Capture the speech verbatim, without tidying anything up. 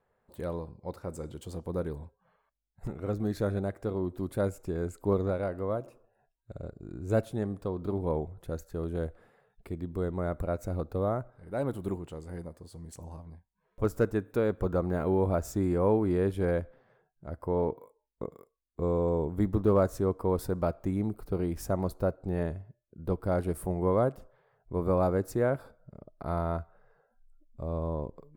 tiaľ odchádzať, že čo sa podarilo. Rozmýšľam, že na ktorú tú časť skôr zareagovať. Začnem tou druhou časťou, že kedy bude moja práca hotová. Dajme tú druhú časť, hej, na to som myslel hlavne. V podstate to je podľa mňa úloha sí í ó, je, že ako o, vybudovať si okolo seba tím, ktorý samostatne dokáže fungovať vo veľa veciach a o,